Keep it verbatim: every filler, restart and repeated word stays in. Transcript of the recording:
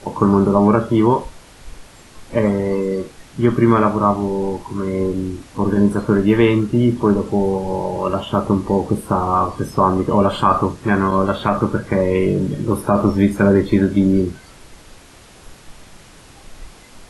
o col mondo lavorativo. Eh, io prima lavoravo come organizzatore di eventi, poi dopo ho lasciato un po' questa, questo ambito, ho lasciato, mi hanno lasciato perché lo Stato svizzero ha deciso di